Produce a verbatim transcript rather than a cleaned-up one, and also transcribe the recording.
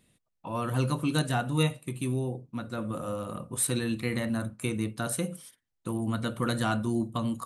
और हल्का फुल्का जादू है, क्योंकि वो मतलब अ, उससे रिलेटेड है, नर्क के देवता से। तो मतलब थोड़ा जादू, पंख